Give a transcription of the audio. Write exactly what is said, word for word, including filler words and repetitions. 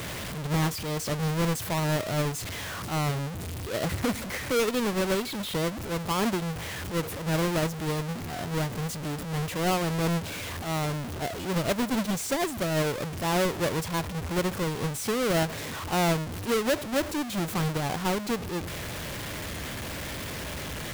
in Damascus. I mean, went as far as um, creating a relationship or bonding with another lesbian uh, who happens to be from Montreal. And then, um, uh, you know, everything he says, though, about what was happening politically in Syria, um, you know, what, what did you find out? How did it